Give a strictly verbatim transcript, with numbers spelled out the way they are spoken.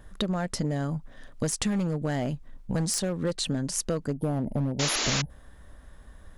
De Martineau was turning away when Sir Richmond spoke again in a whisper.